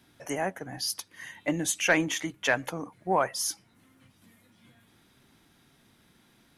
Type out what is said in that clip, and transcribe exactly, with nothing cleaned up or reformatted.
said the alchemist, in a strangely gentle voice.